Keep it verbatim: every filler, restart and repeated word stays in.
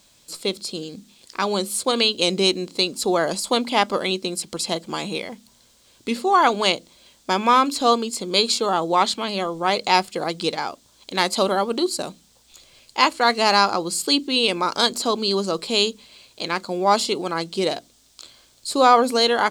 fifteen. I went swimming and didn't think to wear a swim cap or anything to protect my hair. Before I went, my mom told me to make sure I wash my hair right after I get out, and I told her I would do so. After I got out, I was sleepy, and my aunt told me it was okay, and I can wash it when I get up. Two hours later, I